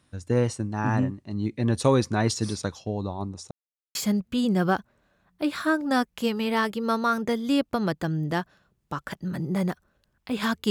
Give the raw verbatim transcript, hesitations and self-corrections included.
does this and that, mm-hmm. and, and, you, and it's always nice to just like hold on to stuff. Pinaba, ꯑꯩꯍꯥꯛꯅ ꯀꯦꯃꯦꯔꯥꯒꯤ ꯃꯃꯥꯡꯗ ꯂꯦꯞꯄ ꯃꯇꯝꯗ ꯄꯥꯈꯠꯃꯟꯗꯅ ꯑꯩꯍꯥꯛꯀꯤ